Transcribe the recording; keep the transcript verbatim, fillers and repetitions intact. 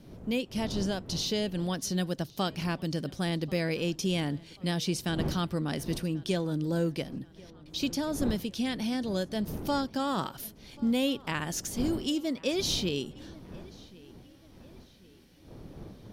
Nate catches up to Shiv and wants to know what the fuck happened to the plan to bury A T N. Now she's found a compromise between Gil and Logan. She tells him if he can't handle it, then fuck off. Nate asks, who even is she?